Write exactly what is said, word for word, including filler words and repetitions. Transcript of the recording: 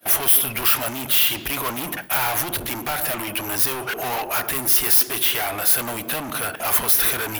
a fost dușmănit și prigonit, a avut din partea lui Dumnezeu o atenție specială. Să nu uităm că a fost hrănit